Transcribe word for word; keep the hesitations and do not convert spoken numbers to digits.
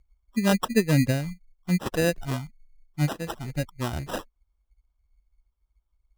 He went to the window and stared out as his hunted was.